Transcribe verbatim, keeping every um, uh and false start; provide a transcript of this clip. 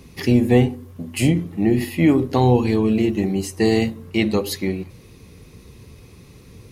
L'écrivain du ne fut autant auréolé de mystère et d'obscurité.